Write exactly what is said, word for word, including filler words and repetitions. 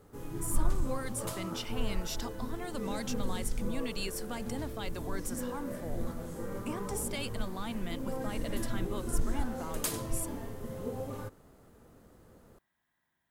Some words have been changed to honor the marginalized communities who've identified the words as harmful, and to stay in alignment with Bite at a Time Books' brand values.